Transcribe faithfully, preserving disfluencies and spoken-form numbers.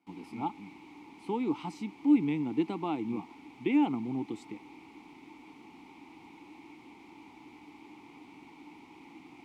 のですが、そういう端っぽい面が出た場合にはレアなものとして